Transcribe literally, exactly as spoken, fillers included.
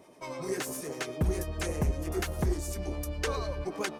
Moi c'est, moi t'es, y'a des faits, c'est moi. Mon pas